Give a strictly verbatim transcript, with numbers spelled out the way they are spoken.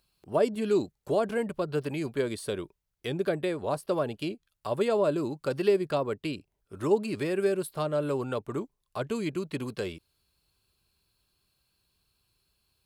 వైద్యులు క్వాడ్రంట్ పద్ధతిని ఉపయోగిస్తారు, ఎందుకంటే వాస్తవానికి అవయవాలు కదిలేవి కాబట్టి రోగి వేర్వేరు స్థానాల్లో ఉన్నప్పుడు అటూ ఇటూ తిరుగుతాయి.